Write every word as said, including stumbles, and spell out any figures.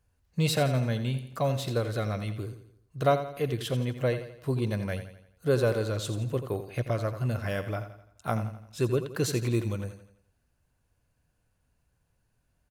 निसा नांनायनि काउनसिलर जानानैबो ड्राग एडिक्शननिफ्राय भुगिनांनाय रोजा-रोजा सुबुंफोरखौ हेफाजाब होनो हायाब्ला आं जोबोद गोसो गिलिर मोनो।